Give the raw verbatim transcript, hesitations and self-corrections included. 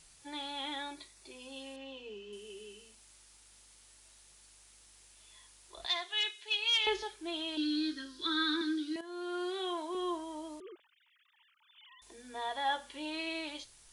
land deep. For every piece of me, the one you, another piece.